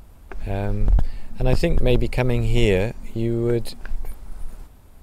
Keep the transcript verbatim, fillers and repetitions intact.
Um, and I think maybe coming here you would